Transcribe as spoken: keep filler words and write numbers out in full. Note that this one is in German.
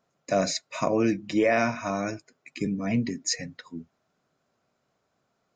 Das Paul-Gerhardt-Gemeindezentrum.